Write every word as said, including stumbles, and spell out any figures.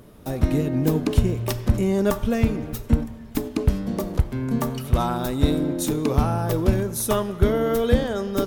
I get no kick in a plane, flying too high with some girl in the